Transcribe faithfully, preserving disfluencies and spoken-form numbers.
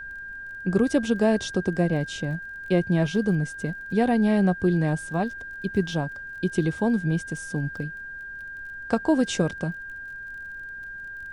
Грудь обжигает что-то горячее, и от неожиданности я роняю на пыльный асфальт и пиджак, и телефон вместе с сумкой. Какого черта?